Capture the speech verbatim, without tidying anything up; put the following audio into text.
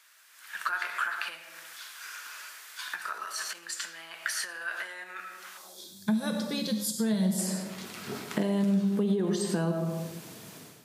I've got to get cracking. I've got lots of things to make, so um I hope the beaded sprays um were useful.